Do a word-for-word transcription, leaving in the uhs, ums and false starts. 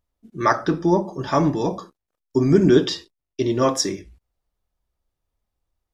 Magdeburg und Hamburg und mündet in die Nordsee.